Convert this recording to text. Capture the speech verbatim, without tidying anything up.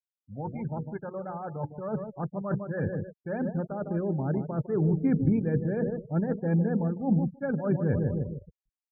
મોટી હોસ્પિટલોના આ ડોક્ટર્સ અસમર્થ છે, તેમ છતાં તેઓ મારી પાસે ઊંચી ફી લે છે અને તેમને મળવું મુશ્કેલ હોય છે.